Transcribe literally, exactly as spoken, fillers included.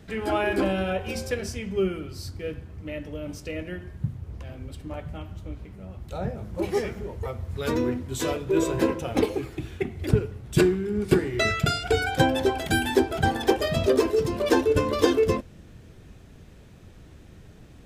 Everyone, uh, East Tennessee Blues, good mandolin standard. And Mister Mike Comfort's going to kick it off. I am. Okay, cool. I'm glad we decided this ahead of time. Two, two, three.